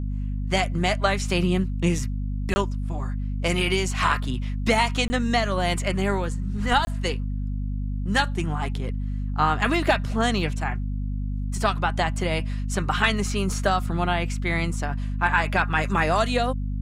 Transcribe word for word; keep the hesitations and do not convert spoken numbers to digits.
that MetLife Stadium is built for, and it is hockey. Back in the Meadowlands, and there was nothing, nothing like it. Um, and we've got plenty of time to talk about that today. Some behind-the-scenes stuff from what I experienced. Uh, I, I got my, my audio